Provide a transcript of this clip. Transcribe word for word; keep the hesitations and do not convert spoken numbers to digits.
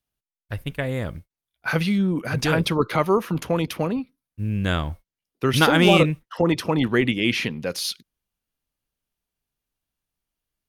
I think I am. Have you had time to recover from twenty twenty? No. There's still no, I a mean, lot of twenty twenty radiation that's